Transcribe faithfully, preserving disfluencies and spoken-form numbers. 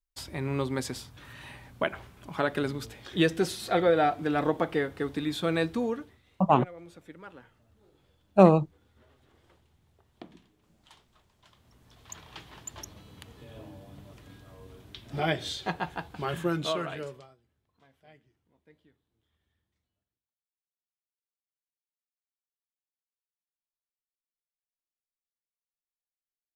en unos meses. Bueno, ojalá que les guste. Y este es algo de la, de la ropa que, que utilizo en el tour. Ajá. Y ahora vamos a firmarla. Oh. Nice. My friend Sergio right. Valli. Thank you. Well, thank you.